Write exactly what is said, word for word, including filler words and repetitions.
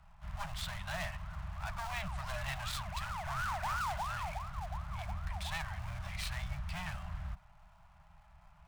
Wouldn't say that. I go in for that innocent till proven guilty thing, even considering who they say you killed.